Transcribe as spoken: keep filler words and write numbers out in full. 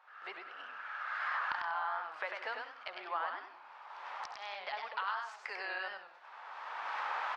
with me. Um, welcome everyone, and I would ask uh,